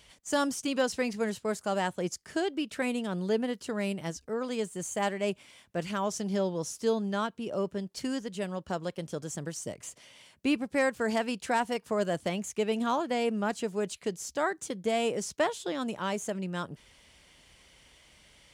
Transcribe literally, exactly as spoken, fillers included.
Some Steamboat Springs Winter Sports Club athletes could be training on limited terrain as early as this Saturday, but Howison Hill will still not be open to the general public until December sixth. Be prepared for heavy traffic for the Thanksgiving holiday, much of which could start today, especially on the I seventy mountain.